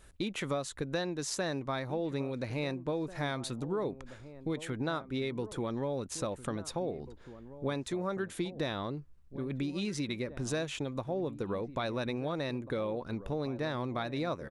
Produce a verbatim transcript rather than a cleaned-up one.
Each of us could then descend by holding with the hand both halves of the rope, which would not be able to unroll itself from its hold. When two hundred feet down, it would be easy to get possession of the whole of the rope by letting one end go and pulling down by the other.